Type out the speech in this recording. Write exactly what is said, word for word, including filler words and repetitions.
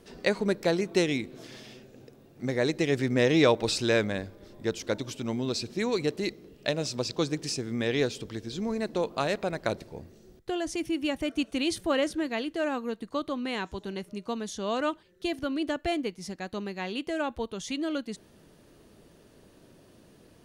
Έχουμε καλύτερη, μεγαλύτερη ευημερία, όπως λέμε, για τους κατοίκους του νομού Λασιθίου, γιατί ένας βασικός δείκτης ευημερίας του πληθυσμού είναι το ΑΕΠ ανακάτοικο. Το Λασίθι διαθέτει τρεις φορές μεγαλύτερο αγροτικό τομέα από τον εθνικό μεσοόρο και εβδομήντα πέντε τοις εκατό μεγαλύτερο από το σύνολο της